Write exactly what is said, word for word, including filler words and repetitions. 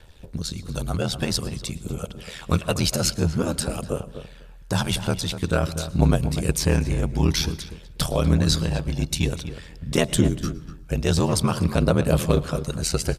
Musik. Und dann haben wir Space Oddity gehört. Und als ich das gehört habe, da habe ich plötzlich gedacht, Moment, die erzählen dir ja Bullshit. Träumen ist rehabilitiert. Der Typ, wenn der sowas machen kann, damit Erfolg hat, dann ist das der